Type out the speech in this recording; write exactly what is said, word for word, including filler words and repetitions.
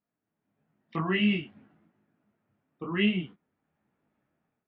three, three,